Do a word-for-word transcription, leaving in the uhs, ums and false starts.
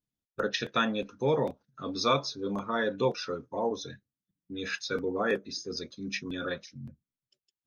При читанні твору абзац вимагає довшої паузи, ніж це буває після закінчення речення.